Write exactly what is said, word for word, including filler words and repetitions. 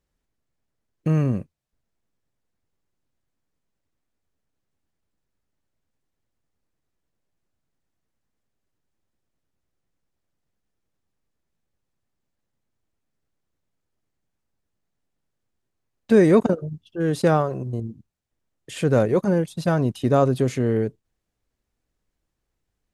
嗯对，有可能是像你，是的，有可能是像你提到的，就是